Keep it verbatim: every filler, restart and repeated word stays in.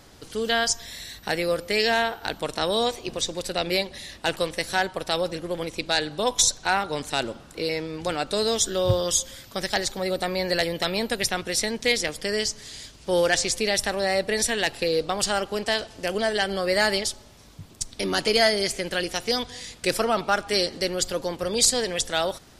A Diego Ortega, al portavoz y, por supuesto, también al concejal portavoz del Grupo Municipal Vox, a Gonzalo. Eh, bueno, a todos los concejales, como digo, también del Ayuntamiento que están presentes y a ustedes por asistir a esta rueda de prensa en la que vamos a dar cuenta de algunas de las novedades en materia de descentralización que forman parte de nuestro compromiso, de nuestra hoja